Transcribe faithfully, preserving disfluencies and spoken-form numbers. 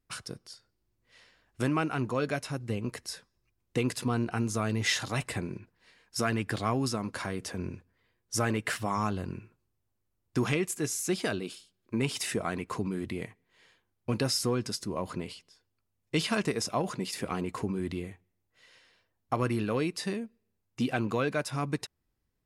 achtet. Wenn man an Golgatha denkt, denkt man an seine Schrecken, seine Grausamkeiten, seine Qualen. Du hältst es sicherlich nicht für eine Komödie. Und das solltest du auch nicht. Ich halte es auch nicht für eine Komödie. Aber die Leute, die an Golgatha beteiligt